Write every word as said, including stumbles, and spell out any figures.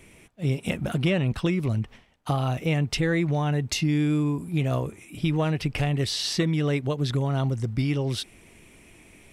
again in Cleveland. Uh, and Terry wanted to, you know, he wanted to kind of simulate what was going on with the Beatles.